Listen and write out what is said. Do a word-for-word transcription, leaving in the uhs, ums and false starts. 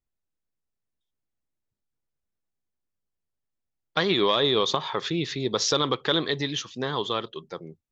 ايوه ايوه صح، في في بس انا بتكلم ايه دي اللي شفناها وظهرت قدامنا.